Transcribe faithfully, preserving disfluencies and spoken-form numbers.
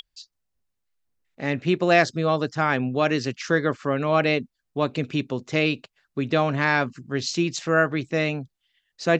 And people ask me all the time, what is a trigger for an audit? What can people take? We don't have receipts for everything. So I